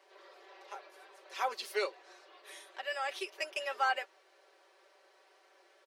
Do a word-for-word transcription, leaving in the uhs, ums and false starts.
How, how would you feel? I don't know, I keep thinking about it.